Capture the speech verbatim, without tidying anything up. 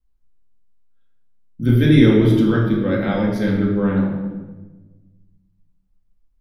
The video was directed by Alexander Brown.